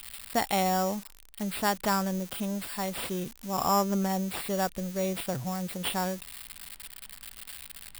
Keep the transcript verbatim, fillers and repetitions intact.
the ale, and sat down in the king's high seat, while all the men stood up and raised their horns and shouted,